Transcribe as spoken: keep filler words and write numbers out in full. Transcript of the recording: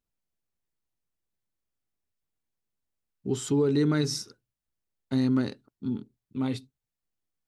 O sul ali, mas, é, mais, mais